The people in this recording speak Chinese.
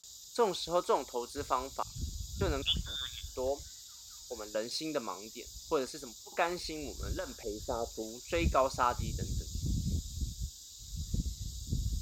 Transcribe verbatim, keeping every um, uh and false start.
这种时候，这种投资方法就能多我们人心的盲点，或者是什么不甘心，我们认赔杀出、追高杀低等等。